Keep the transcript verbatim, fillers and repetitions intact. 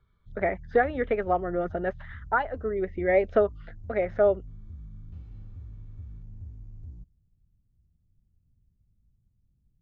Okay, so I think your take is a lot more nuanced on this. I agree with you, right? So, okay, so